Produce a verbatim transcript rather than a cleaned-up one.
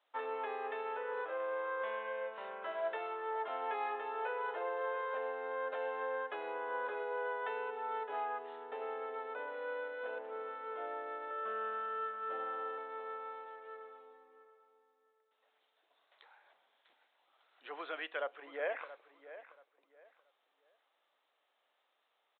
Je vous invite à la prière.